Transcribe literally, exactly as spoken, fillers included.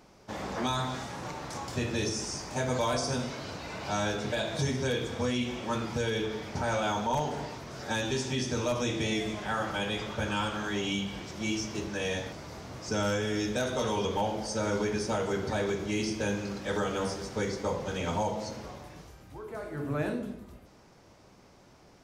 Mark did this Hefeweizen. Uh, it's about two-thirds wheat, one-third pale ale malt, and just used a lovely big aromatic banana-y yeast in there. So they've got all the malt, so we decided we'd play with yeast, and everyone else this week's got plenty of hops. Work out your blend.